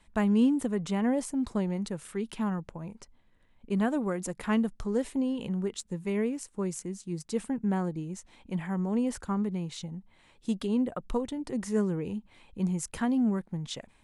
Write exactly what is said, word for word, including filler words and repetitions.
by means of a generous employment of free counterpoint, in other words, a kind of polyphony in which the various voices use different melodies in harmonious combination, he gained a potent auxiliary in his cunning workmanship.